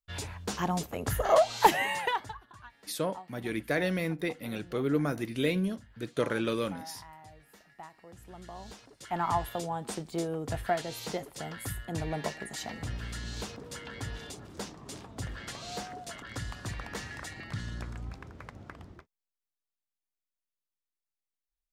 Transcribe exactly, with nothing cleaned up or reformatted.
I don't think so. Mayoritariamente en el pueblo madrileño de Torrelodones. And I also want to do the furthest distance in the limbo position.